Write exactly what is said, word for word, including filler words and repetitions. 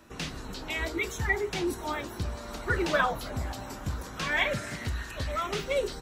and make sure everything's going pretty well for them. All right? Come along with me.